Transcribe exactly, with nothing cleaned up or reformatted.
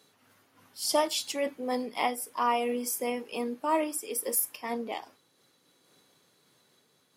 Such treatment as I received in Paris is a scandal.